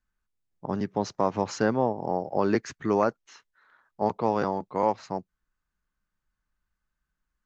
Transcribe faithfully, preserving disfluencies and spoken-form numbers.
On n'y pense pas forcément. On, on l'exploite encore et encore sans